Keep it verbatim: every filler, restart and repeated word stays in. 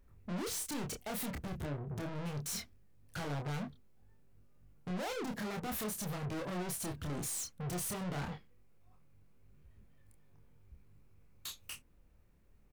Which state Efik people dominate? Calabar. When the Calabar festival they always take place? December.